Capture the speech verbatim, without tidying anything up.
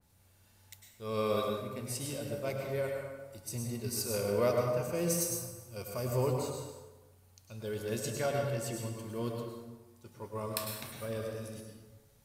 So you can see at the back here, it's indeed a wired interface, uh, five volt, and there is an S D card in case you want to load the program via the S D.